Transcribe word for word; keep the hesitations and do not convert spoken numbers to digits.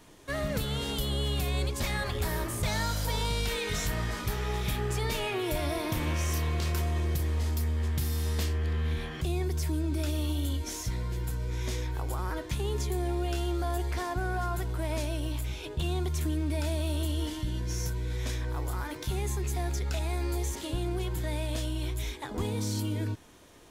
To end this game we play, I wish you